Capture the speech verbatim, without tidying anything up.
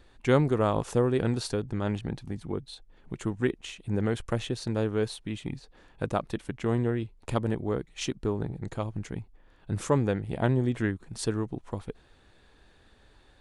Joam Garral thoroughly understood the management of these woods, which were rich in the most precious and diverse species, adapted for joinery, cabinet work, shipbuilding and carpentry, and from them he annually drew considerable profit.